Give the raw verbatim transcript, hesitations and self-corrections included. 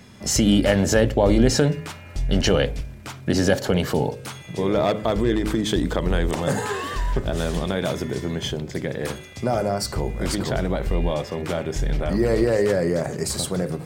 C E N Z while you listen. Enjoy. This is F twenty-four. Well, look, I, I really appreciate you coming over, man. And um, I know that was a bit of a mission to get here. No, no, it's cool. We've it's been cool. chatting about it for a while, so I'm glad we're sitting down. Yeah, yeah, yeah, yeah. It's just whenever